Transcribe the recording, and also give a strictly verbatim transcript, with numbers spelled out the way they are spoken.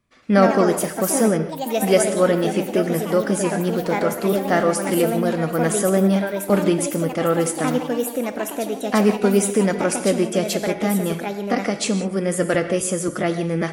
На околицях поселень для створення фіктивних доказів нібито тортур та розстрілів мирного населення ординськими терористами. А відповісти на просте дитяче питання: так а чому ви не заберетеся з України на